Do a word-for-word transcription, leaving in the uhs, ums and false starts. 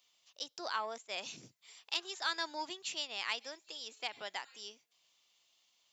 Eh, two hours eh. And he's on a moving train eh. I don't think it's that productive.